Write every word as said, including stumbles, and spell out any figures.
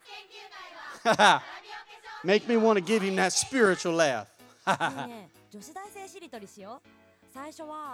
Make me want to give him that spiritual laugh.